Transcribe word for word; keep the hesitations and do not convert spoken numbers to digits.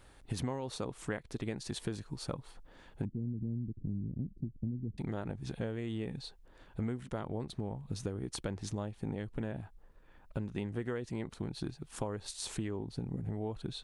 His moral self reacted against his physical self, and John again became the active, energetic man of his earlier years, and moved about once more as though he had spent his life in the open air, under the invigorating influences of forests, fields, and running waters.